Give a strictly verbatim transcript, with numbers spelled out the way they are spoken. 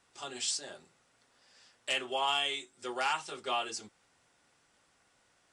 punish sin, and why the wrath of God is important.